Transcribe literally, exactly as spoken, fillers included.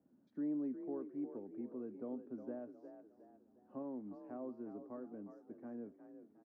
extremely poor people, people that don't possess homes, houses, apartments, the kind of